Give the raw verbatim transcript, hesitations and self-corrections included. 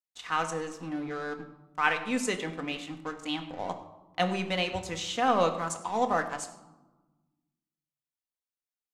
which houses, you know, your product usage information, for example. And we've been able to show across all of our customers